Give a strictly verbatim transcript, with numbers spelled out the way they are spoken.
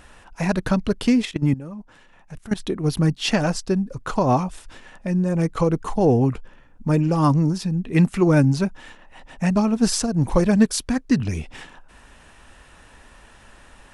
I had a complication, you know. At first it was my chest and a cough, and then I caught a cold, my lungs and influenza, and all of a sudden, quite unexpectedly,